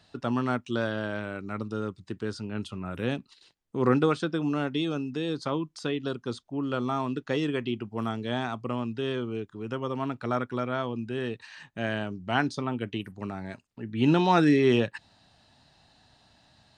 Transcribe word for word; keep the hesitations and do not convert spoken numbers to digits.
தமிழ்நாட்டுல நடந்தத பத்தி பேசுங்கன்னு சொன்னாரு. ஒரு ரெண்டு வருஷத்துக்கு முன்னாடி வந்து சவுத் சைட்ல இருக்க ஸ்கூல்லலாம் வந்து கயிறு கட்டிட்டு போனாங்க. அப்புறம் வந்து வி விதவிதமான கலர் கலரா வந்து அ பேண்ட்ஸ் எல்லாம் கட்டிட்டு போனாங்க. இப்ப இன்னமும் அது